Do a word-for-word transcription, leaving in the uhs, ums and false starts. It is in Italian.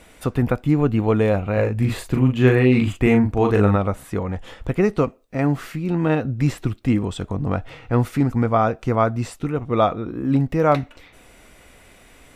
questo tentativo di voler distruggere il tempo della narrazione, perché detto è un film distruttivo, secondo me è un film come va, che va a distruggere proprio la, l'intera